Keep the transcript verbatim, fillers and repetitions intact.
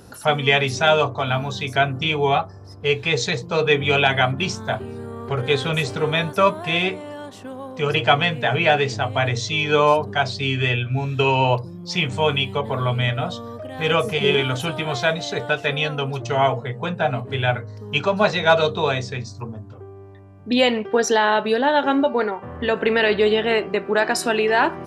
familiarizados con la música antigua, eh, ¿qué es esto de violagambista? Porque es un instrumento que teóricamente había desaparecido casi del mundo sinfónico, por lo menos, pero que en los últimos años está teniendo mucho auge. Cuéntanos, Pilar, ¿y cómo has llegado tú a ese instrumento? Bien, pues la viola da gamba, bueno, lo primero, yo llegué de pura casualidad